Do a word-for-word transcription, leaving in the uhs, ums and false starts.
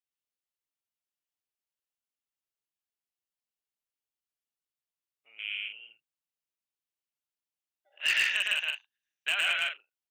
อืมแล้วแล้วแล้ว